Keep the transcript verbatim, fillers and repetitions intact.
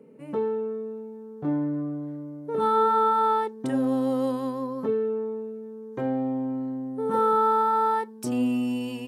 La, do, la, ti.